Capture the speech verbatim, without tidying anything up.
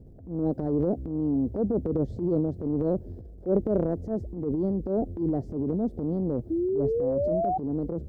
no ha caído ni un copo, pero sí hemos tenido fuertes rachas de viento y las seguiremos teniendo, y hasta ochenta kilómetros